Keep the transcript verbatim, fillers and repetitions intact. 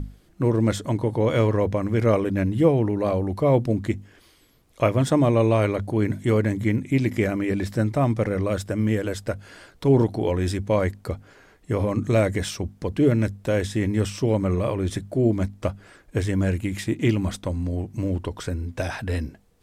Nurmes on koko Euroopan virallinen joululaulukaupunki, aivan samalla lailla kuin joidenkin ilkeämielisten tamperelaisten mielestä Turku olisi paikka, johon lääkesuppo työnnettäisiin, jos Suomella olisi kuumetta esimerkiksi ilmastonmuutoksen tähden.